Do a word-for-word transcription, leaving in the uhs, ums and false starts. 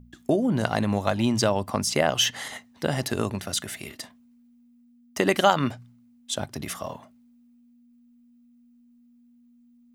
ohne eine moralinsaure Concierge, da hätte irgendwas gefehlt. »Telegramm«, sagte die Frau.